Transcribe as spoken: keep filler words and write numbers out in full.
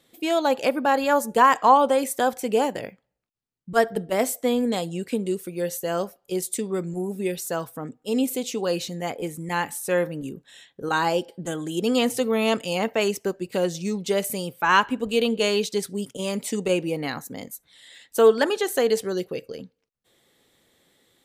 feel like everybody else got all their stuff together. But the best thing that you can do for yourself is to remove yourself from any situation that is not serving you, like deleting Instagram and Facebook because you've just seen five people get engaged this week and two baby announcements. So let me just say this really quickly.